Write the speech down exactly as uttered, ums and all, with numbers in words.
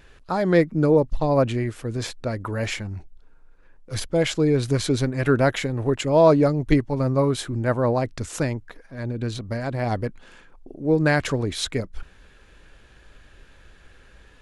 I make no apology for this digression, especially as this is an introduction which all young people and those who never like to think, and it is a bad habit, will naturally skip.